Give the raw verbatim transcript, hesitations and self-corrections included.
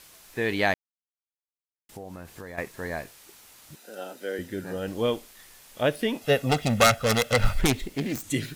thirty-eight. Former three eight three eight. Ah, very good run. Well, I think that looking back on it, I mean, it is difficult.